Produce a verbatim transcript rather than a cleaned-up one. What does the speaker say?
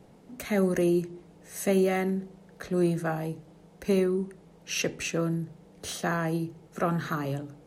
cewri, ffeuen, clwyfau, piw, sipsiwn, llai, fronhaul.